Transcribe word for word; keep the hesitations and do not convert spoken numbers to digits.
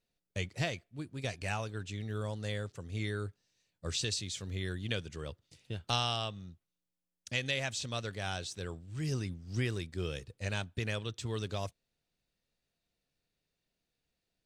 Hey, hey, we, we got Gallagher Junior on there from here, or Sissy's from here. You know the drill. Yeah. Um, and they have some other guys that are really, really good. And I've been able to tour the golf